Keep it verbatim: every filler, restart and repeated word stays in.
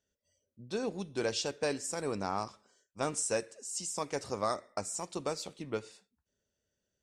deux route de la Chapelle Saint-Léonard, vingt-sept, six cent quatre-vingts à Saint-Aubin-sur-Quillebeuf